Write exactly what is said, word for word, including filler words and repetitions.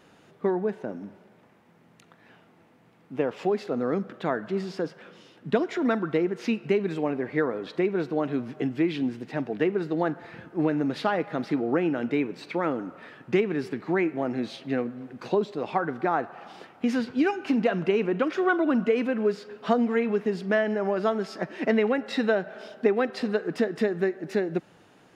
who are with them. They're foisted on their own petard. Jesus says, don't you remember David? See, David is one of their heroes. David is the one who envisions the temple. David is the one, when the Messiah comes, he will reign on David's throne. David is the great one who's, you know, close to the heart of God. He says, you don't condemn David. Don't you remember when David was hungry with his men and was on this, and they went to the, they went to the, to, to the, to the